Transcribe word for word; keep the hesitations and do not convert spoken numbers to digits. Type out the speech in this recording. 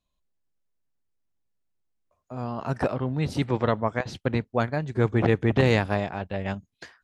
Eh, agak rumit sih beberapa case penipuan kan juga beda-beda ya kayak ada yang